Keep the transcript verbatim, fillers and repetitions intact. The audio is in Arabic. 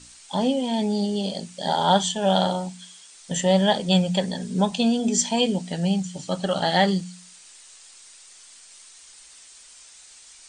ايوه يعني عشرة وشوية، لا يعني كان ممكن ينجز حاله كمان في فترة اقل.